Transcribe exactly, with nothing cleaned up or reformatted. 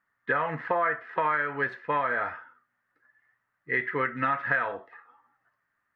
Don't fight fire with fire. It would not help.